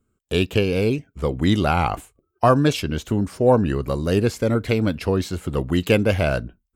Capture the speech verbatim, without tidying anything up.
aka the We Laugh. Our mission is to inform you of the latest entertainment choices for the weekend ahead.